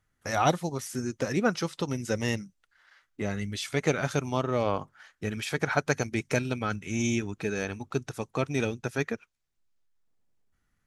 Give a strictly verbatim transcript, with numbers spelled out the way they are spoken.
عارفه بس تقريبا شفته من زمان. يعني مش فاكر اخر مرة. يعني مش فاكر حتى كان بيتكلم عن ايه وكده، يعني ممكن تفكرني لو انت فاكر.